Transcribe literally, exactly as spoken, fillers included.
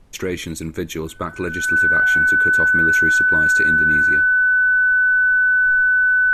demonstrations and vigils backed legislative action to cut off military supplies to Indonesia.